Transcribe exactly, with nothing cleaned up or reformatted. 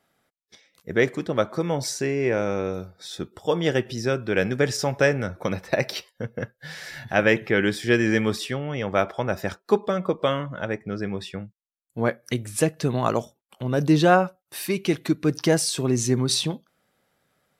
Eh ben écoute, on va commencer euh, ce premier épisode de la nouvelle centaine qu'on attaque avec euh, le sujet des émotions et on va apprendre à faire copain-copain avec nos émotions. Ouais, exactement. Alors, on a déjà fait quelques podcasts sur les émotions,